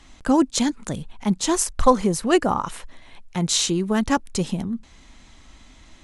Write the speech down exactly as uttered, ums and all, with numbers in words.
Go gently and just pull his wig off." And she went up to him.